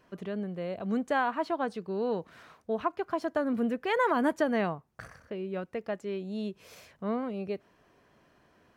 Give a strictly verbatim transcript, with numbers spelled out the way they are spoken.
드렸는데 문자 하셔가지고 오, 합격하셨다는 분들 꽤나 많았잖아요. 크, 여태까지 이 어, 이게